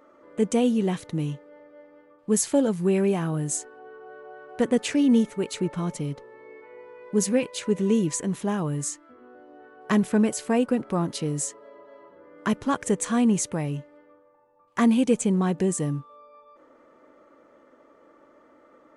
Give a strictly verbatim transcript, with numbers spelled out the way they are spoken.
The day you left me was full of weary hours, but the tree 'neath which we parted was rich with leaves and flowers, and from its fragrant branches I plucked a tiny spray and hid it in my bosom.